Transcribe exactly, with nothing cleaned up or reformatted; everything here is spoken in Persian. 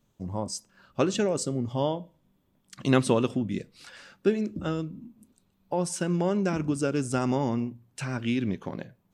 هاست. حالا چرا آسمون ها؟ اینم سوال خوبیه. ببین آسمان در گذر زمان تغییر میکنه.